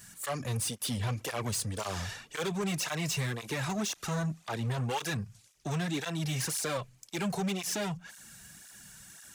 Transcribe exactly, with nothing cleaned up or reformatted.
from 엔시티 함께하고 있습니다. 여러분이 잔이 재현에게 하고 싶은 말이면 뭐든 오늘 이런 일이 있었어요. 이런 고민이 있어요.